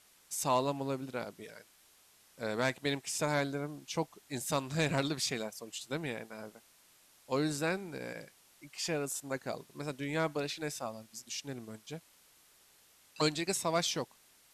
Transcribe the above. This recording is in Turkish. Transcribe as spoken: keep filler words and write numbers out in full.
sağlam olabilir abi yani. Ee, belki benim kişisel hayallerim çok insanlığa yararlı bir şeyler sonuçta değil mi yani abi? O yüzden e, iki şey arasında kaldım. Mesela dünya barışı ne sağlar? Biz düşünelim önce. Öncelikle savaş yok.